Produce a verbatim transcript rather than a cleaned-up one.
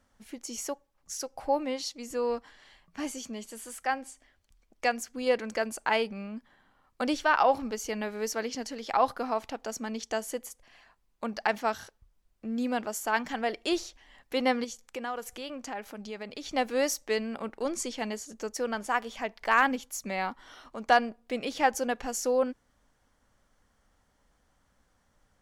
Fühlt sich so, so komisch, wie so, weiß ich nicht, das ist ganz, ganz weird und ganz eigen. Und ich war auch ein bisschen nervös, weil ich natürlich auch gehofft habe, dass man nicht da sitzt und einfach niemand was sagen kann, weil ich bin nämlich genau das Gegenteil von dir. Wenn ich nervös bin und unsicher in der Situation, dann sage ich halt gar nichts mehr. Und dann bin ich halt so eine Person,